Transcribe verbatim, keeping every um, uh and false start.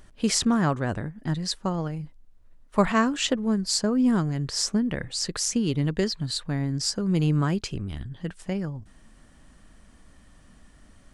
He smiled, rather, at his folly. For how should one so young and slender succeed in a business wherein so many mighty men had failed?